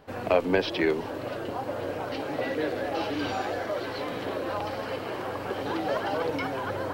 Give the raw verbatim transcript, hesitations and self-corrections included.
I've missed you.